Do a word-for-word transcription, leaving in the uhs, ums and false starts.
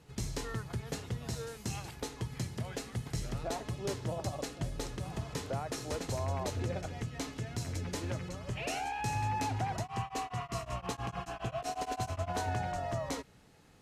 Backflip Bob. Backflip Bob. Yeah.